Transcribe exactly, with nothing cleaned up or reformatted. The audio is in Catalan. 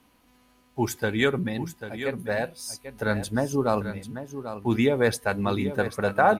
Posteriorment, aquest vers, transmès oralment, podia haver estat malinterpretat